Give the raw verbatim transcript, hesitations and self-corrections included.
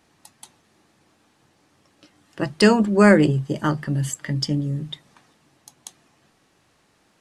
But don't worry, the alchemist continued.